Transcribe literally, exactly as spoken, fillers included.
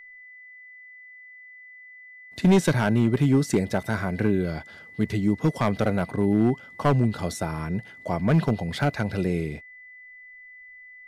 ที่นี่สถานีวิทยุเสียงจากทหารเรือวิทยุเพื่อความตระหนักรู้ข้อมูลข่าวสารความมั่นคงของชาติทางทะเล